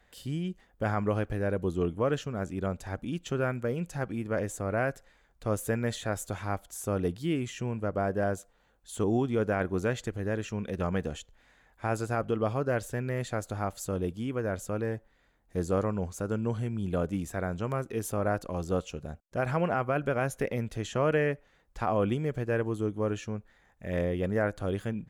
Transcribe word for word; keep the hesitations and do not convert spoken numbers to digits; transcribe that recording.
کی به همراه پدر بزرگوارشون از ایران تبعید شدن و این تبعید و اسارت تا سن شصت و هفت سالگی ایشون و بعد از صعود یا درگذشت پدرشون ادامه داشت. حضرت عبدالبها در سن شصت و هفت سالگی و در سال هزار و نهصد و نه میلادی سرانجام از اسارت آزاد شدند. در همون اول به قصد انتشار تعالیم پدر بزرگوارشون، یعنی در تاریخ